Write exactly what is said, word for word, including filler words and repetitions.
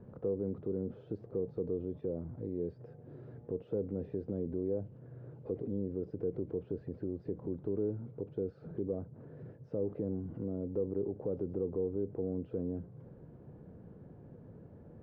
w którym, którym wszystko co do życia jest potrzebne się znajduje, od uniwersytetu poprzez instytucje kultury, poprzez chyba całkiem dobry układ drogowy, połączenie